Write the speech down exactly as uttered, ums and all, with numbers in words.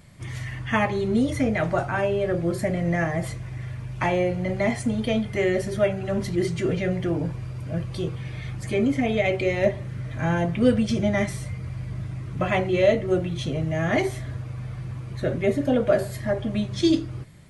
Hari ni saya nak buat air rebusan nanas. Air nanas ni kan kita sesuai minum sejuk-sejuk macam tu. Okey. Sekarang ni saya ada uh, dua biji nanas. Bahan dia dua biji nanas. Sebab so, biasa kalau buat satu biji